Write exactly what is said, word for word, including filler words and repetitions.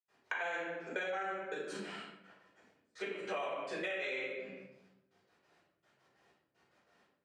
And then I'm TikTok today.